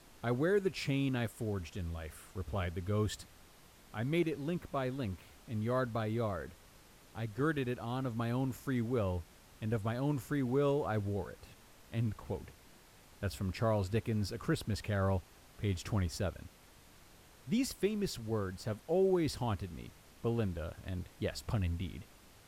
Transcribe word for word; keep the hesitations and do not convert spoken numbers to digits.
"I wear the chain I forged in life," replied the ghost. "I made it link by link and yard by yard. I girded it on of my own free will, and of my own free will I wore it." End quote. That's from Charles Dickens' A Christmas Carol, page twenty-seven. These famous words have always haunted me, Belinda, and yes, pun indeed.